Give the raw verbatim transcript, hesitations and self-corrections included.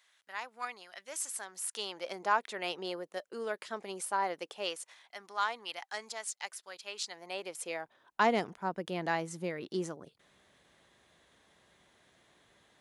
But I warn you, if this is some scheme to indoctrinate me with the Uller Company side of the case and blind me to unjust exploitation of the natives here, I don't propagandize very easily.